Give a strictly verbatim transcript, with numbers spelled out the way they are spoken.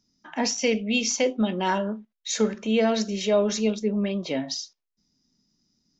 a ser bisetmanal, sortia els dijous i els diumenges.